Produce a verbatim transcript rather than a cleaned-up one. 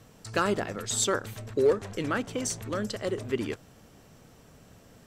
skydive or surf, or in my case, learn to edit video.